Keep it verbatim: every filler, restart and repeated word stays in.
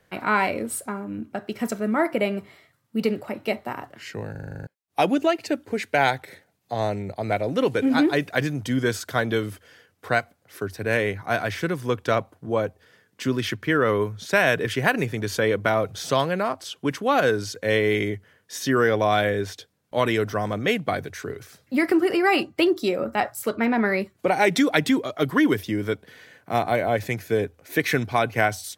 eyes. Um, but because of the marketing, we didn't quite get that. Sure. I would like to push back on on that a little bit. Mm-hmm. I, I, I didn't do this kind of prep for today. I, I should have looked up what Julie Shapiro said, if she had anything to say about Songonauts, which was a serialized audio drama made by The Truth. You're completely right. Thank you. That slipped my memory. But I do I do agree with you that uh, I, I think that fiction podcasts